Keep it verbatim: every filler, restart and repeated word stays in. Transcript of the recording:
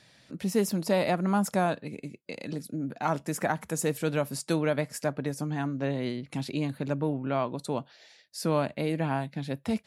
Precis som du säger, även om man ska, liksom, alltid ska akta sig för att dra för stora växlar på det som händer i kanske enskilda bolag och så, så är ju det här kanske ett tecken